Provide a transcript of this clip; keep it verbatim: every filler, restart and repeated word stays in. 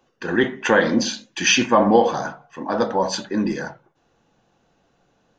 Direct trains to Shivamogga from other parts of India.